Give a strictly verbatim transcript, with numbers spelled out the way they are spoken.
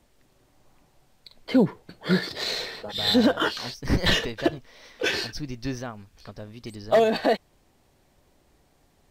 T'es où? Bah, bah, en... en dessous des deux armes. Quand t'as vu tes deux armes. Ah ouais.